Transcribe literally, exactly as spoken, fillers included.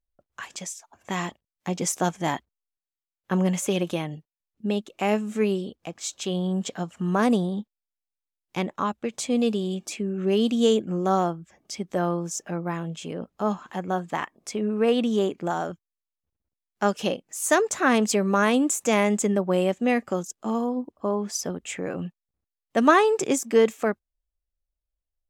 I just love that. I just love that. I'm going to say it again. Make every exchange of money an opportunity to radiate love to those around you. Oh, I love that. To radiate love. Okay, sometimes your mind stands in the way of miracles. Oh, oh, so true. The mind is good for